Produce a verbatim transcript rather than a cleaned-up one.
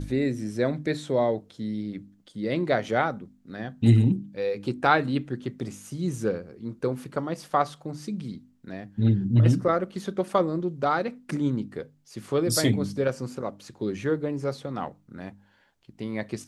vezes é um pessoal que, que é engajado, né? Uhum, É, que tá ali porque precisa, então fica mais fácil conseguir, né? uhum, Mas uhum. claro que isso eu estou falando da área clínica. Se for levar em Sim. consideração, sei lá, psicologia organizacional, né? Que tem a questão